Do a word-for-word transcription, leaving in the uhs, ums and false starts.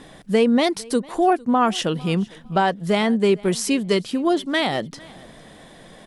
They meant to court-martial him, but then they perceived that he was mad.